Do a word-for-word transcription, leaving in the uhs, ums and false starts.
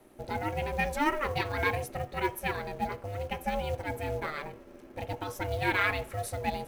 All'ordine del giorno abbiamo la ristrutturazione della comunicazione intraaziendale, perché possa migliorare il flusso delle informazioni